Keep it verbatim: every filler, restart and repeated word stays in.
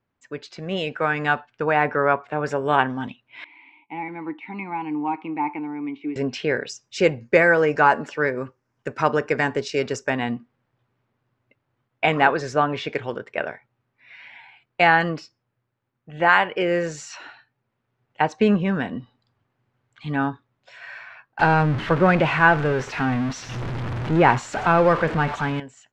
which to me, growing up the way I grew up, that was a lot of money. And I remember turning around and walking back in the room, and she was in tears. She had barely gotten through the public event that she had just been in. And that was as long as she could hold it together. And that is, that's being human, you know. Um, we're going to have those times. Yes, I'll work with my clients